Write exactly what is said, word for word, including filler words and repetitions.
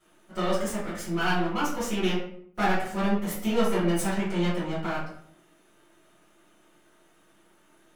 a todos que se aproximaran lo más posible para que fueran testigos del mensaje que ella tenía para